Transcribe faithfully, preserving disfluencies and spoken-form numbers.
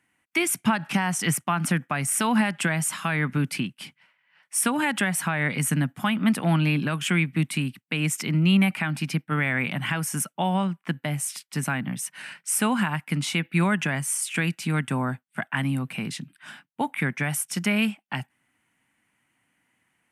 This podcast is sponsored by Soha Dress Hire Boutique. Soha Dress Hire is an appointment-only luxury boutique based in Nenagh, County Tipperary, and houses all the best designers. Soha can ship your dress straight to your door for any occasion. Book your dress today at